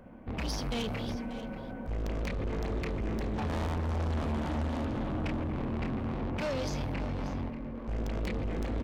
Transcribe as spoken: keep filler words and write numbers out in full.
Pussy baby. Where is he?